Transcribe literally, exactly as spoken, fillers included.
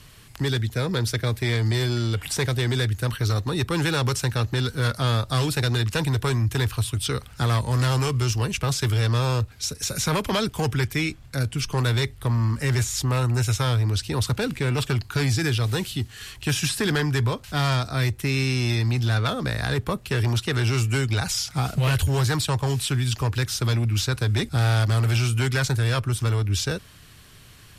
mille habitants, même cinquante et un mille, plus de cinquante et un mille habitants présentement. Il n'y a pas une ville en bas de cinquante mille, euh, en, en haut de cinquante mille habitants qui n'a pas une telle infrastructure. Alors, on en a besoin. Je pense que c'est vraiment... Ça, ça, ça va pas mal compléter euh, tout ce qu'on avait comme investissement nécessaire à Rimouski. On se rappelle que lorsque le Colisée des Jardins, qui, qui a suscité les mêmes débats, a, a été mis de l'avant, ben, à l'époque, Rimouski avait juste deux glaces. À, ouais. La troisième, si on compte celui du complexe Valois-Doucette à Bic, euh, ben, on avait juste deux glaces intérieures plus Valois-Doucette.